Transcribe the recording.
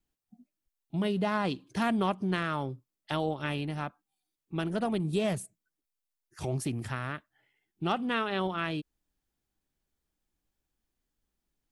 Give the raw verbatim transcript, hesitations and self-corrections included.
ไม่ได้ถ้า not now แอล โอ ไอ นะครับมันก็ต้องเป็น yes ของสินค้า not now แอล โอ ไอ